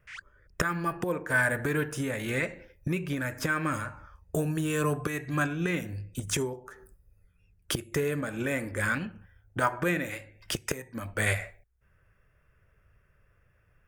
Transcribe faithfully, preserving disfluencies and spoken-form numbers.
Tam mapol kare bedo tye iye ni gin acama omyero bed maleng icuk, kite maleng gang, dok bene kited maber.